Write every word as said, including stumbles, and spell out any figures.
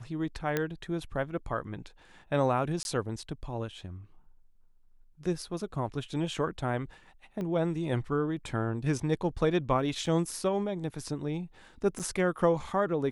he retired to his private apartment and allowed his servants to polish him. This was accomplished in a short time, and when the emperor returned, his nickel-plated body shone so magnificently that the scarecrow heartily